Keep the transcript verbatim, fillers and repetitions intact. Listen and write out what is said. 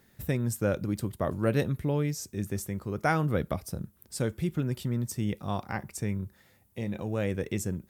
Things that, that we talked about Reddit employs is this thing called a downvote button. So if people in the community are acting in a way that isn't